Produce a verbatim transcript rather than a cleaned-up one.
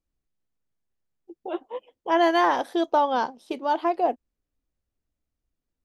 อันนั้นน่ะคือตองอะคิดว่าถ้าเกิด